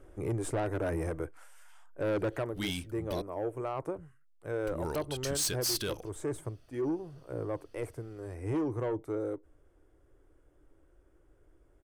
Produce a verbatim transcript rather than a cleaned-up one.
in de slagerij hebben. Uh, daar kan ik dus dingen aan overlaten. Uh, op dat moment heb ik het proces van Thiel, uh, wat echt een heel grote